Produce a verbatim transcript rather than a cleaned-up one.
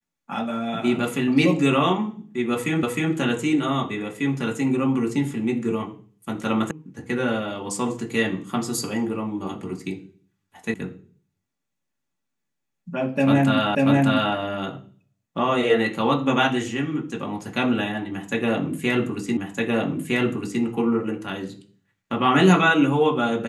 على بيبقى في ال مية بالظبط. جرام، بيبقى فيهم بيبقى فيهم تلاتين، اه بيبقى فيهم تلاتين جرام بروتين في ال مية جرام. فانت لما ت- انت كده وصلت كام؟ خمسة وسبعين جرام بروتين محتاج كده. ده فانت تمام فانت تمام. اه يعني كوجبة بعد الجيم بتبقى متكاملة، يعني محتاجة فيها البروتين، محتاجة فيها البروتين كله اللي انت عايزه. فبعملها بقى اللي هو